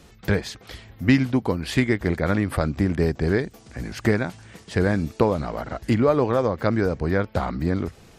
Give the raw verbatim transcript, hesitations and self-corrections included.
tres. Bildu consigue que el canal infantil de E T V, en euskera, se vea en toda Navarra. Y lo ha logrado a cambio de apoyar también los